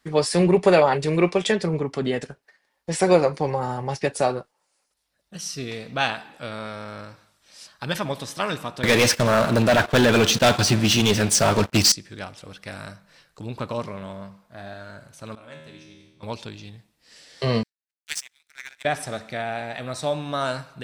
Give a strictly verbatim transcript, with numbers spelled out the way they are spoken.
ci fosse un gruppo davanti, un gruppo al centro e un gruppo dietro. Questa cosa un po' mi ha m'ha spiazzato. Eh sì, beh, eh, a me fa molto strano il fatto che riescano ad andare a quelle velocità così vicini senza colpirsi più che altro, perché comunque corrono, eh, stanno veramente vicini, molto vicini. Mm. Poi sì, è una gara diversa perché è una somma